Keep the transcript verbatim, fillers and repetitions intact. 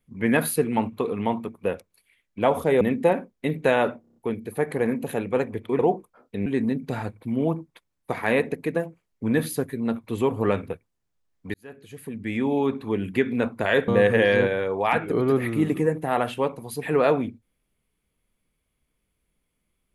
بنفس المنطق المنطق ده، لو خير انت انت كنت فاكر ان انت، خلي بالك، بتقول روك ان ان انت هتموت في حياتك كده، ونفسك انك تزور هولندا، بالذات تشوف البيوت والجبنه بتاعتهم. اه بالظبط. ل- وقعدت كنت بيقولوا تحكي لي ال... كده انت على شويه تفاصيل حلوه قوي.